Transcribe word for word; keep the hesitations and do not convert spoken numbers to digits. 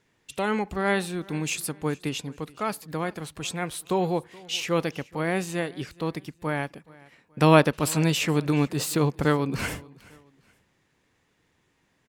Читаємо поезію, тому що це поетичний подкаст. І давайте розпочнемо з того, що таке поезія і хто такі поети. Давайте, пацани, що ви думаєте з цього приводу?